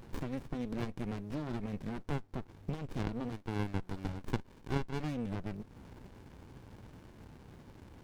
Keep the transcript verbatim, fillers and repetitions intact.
progetti ibridi maggiori, mentre nel petto non c'è il momento della bellezza. La prevendita del